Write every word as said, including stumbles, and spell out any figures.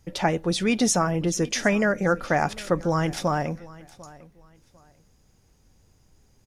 type was redesigned as a trainer aircraft for blind flying.